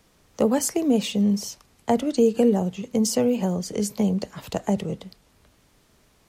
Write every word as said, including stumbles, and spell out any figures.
The Wesley Mission's Edward Eager Lodge in Surry Hills is named after Edward.